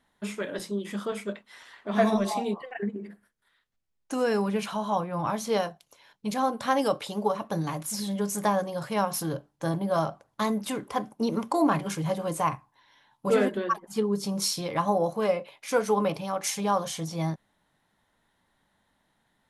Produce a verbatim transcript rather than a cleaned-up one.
水了，请你去喝水，然后还有什么请你站立。对，我觉得超好用，而且你知道它那个苹果，它本来自身就自带的那个黑曜石的那个安，就是它你购买这个水它就会在，我就是对对对。记录经期，然后我会设置我每天要吃药的时间。